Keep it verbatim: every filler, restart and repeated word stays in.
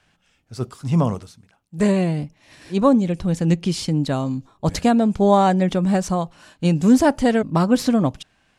그래서 큰 희망을 얻었습니다. 네. 이번 일을 통해서 느끼신 점, 어떻게 네. 하면 보완을 좀 해서 이 눈사태를 막을 수는 없죠.